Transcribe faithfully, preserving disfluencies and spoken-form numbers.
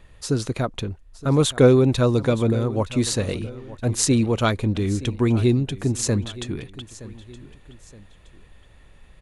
says the captain. "I must go and tell the governor what you say, and see what I can do to bring him to consent to it."